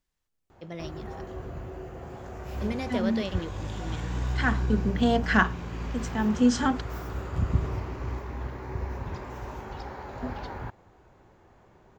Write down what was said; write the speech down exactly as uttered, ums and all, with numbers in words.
อะไรอย่างเงี้ยค่ะแต่ไม่แน่ใจว่าตัวเองอยู่กรุงเทพไหมคะค่ะอยู่กรุงเทพค่ะกิจกรรมที่ชอบ